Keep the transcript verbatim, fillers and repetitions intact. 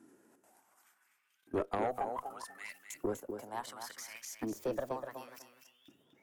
The album was met with commercial success and favorable reviews.